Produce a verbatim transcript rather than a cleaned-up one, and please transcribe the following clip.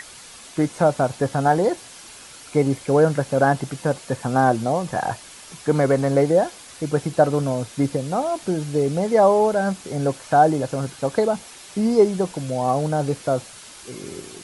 pizzas artesanales, que dices que voy a un restaurante y pizza artesanal, ¿no? O sea, que me venden la idea. Y pues sí tarda unos, dicen, no, pues de media hora en lo que sale y la hacemos. Ok, va. Y he ido como a una de estas... Eh,